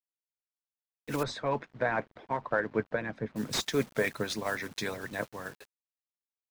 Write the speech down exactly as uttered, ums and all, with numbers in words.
It was hoped that Packard would benefit from Studebaker's larger dealer network.